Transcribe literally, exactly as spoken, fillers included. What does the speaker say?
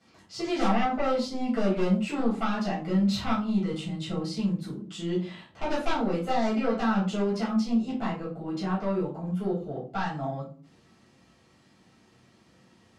世界展望会是一个援助发展跟倡议的全球性组织，它的范围在六大洲，将近一百个国家都有工作伙伴哦。